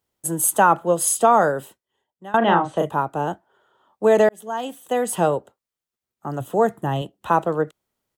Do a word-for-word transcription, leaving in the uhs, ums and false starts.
and stop, we'll starve. Now, now, said Papa. Where there's life, there's hope. On the fourth night, Papa repeated,